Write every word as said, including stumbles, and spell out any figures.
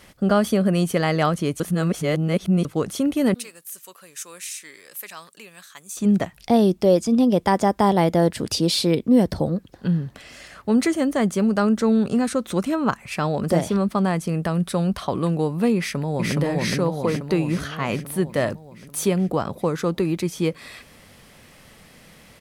很高兴和您一起来了解今天的这个字符可以说是非常令人寒心的。哎，对，今天给大家带来的主题是虐童。嗯，我们之前在节目当中，应该说昨天晚上我们在新闻放大镜当中讨论过为什么我们的社会对于孩子的监管，或者说对于这些